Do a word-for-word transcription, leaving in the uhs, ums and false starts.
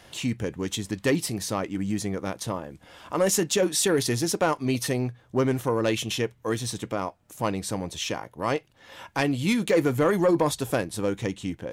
Cupid, which is the dating site you were using at that time. And I said, Joe, seriously, is this about meeting women for a relationship, or is this about finding someone to shag, right? And you gave a very robust defense of OkCupid.